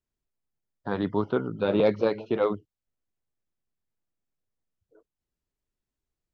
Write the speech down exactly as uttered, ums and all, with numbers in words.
هاري بوتر ده ليه اجزاء كتير قوي.